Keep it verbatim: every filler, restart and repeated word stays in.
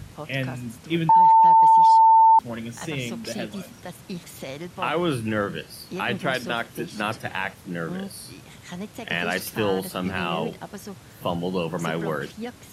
and even this morning and seeing the headline, I was nervous. I tried not to, not to act nervous, and I still somehow fumbled over my words.